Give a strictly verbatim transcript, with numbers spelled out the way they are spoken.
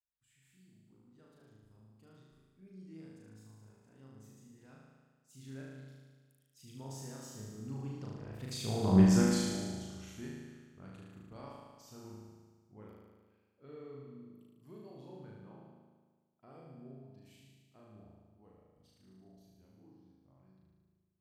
suffit, vous pouvez vous dire, tiens, j'ai ouvert un bouquin, j'ai pris une idée intéressante à l'intérieur, mais cette idée-là, si je l'applique, si je m'en sers, si elle me nourrit dans mes réflexions, dans mes actions, dans ce que je fais, bah, quelque part, ça vaut le coup. Voilà. Euh, venons-en maintenant à mon défi à moi. Voilà, parce que bon, c'est bien beau, je vous ai parlé de